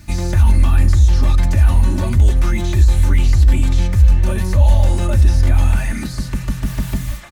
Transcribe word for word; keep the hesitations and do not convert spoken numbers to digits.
Sound minds struck down. Rumble preaches free speech, but it's all a disguise.